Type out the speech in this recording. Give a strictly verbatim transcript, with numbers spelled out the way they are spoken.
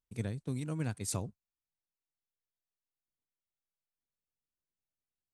Cái đấy tôi nghĩ nó mới là cái xấu.